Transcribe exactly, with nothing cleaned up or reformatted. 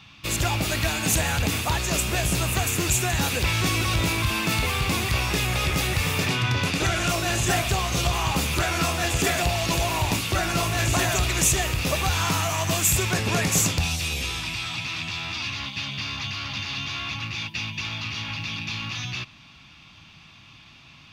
Stop with the gun in his hand. I just missed the fresh food stand. Criminal mischief, all the law. Criminal mischief, all the wall. Criminal mischief. I don't give a shit about all those stupid bricks.